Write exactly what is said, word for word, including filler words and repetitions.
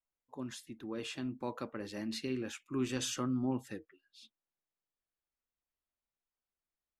Constitueixen poca presència i les pluges són molt febles.